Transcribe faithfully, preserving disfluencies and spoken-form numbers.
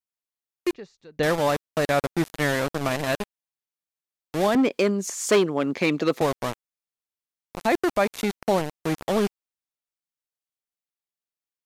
He just stood there while I played out a few scenarios in my head. One insane one came to the forefront. The hyperbike she's pulling, we've only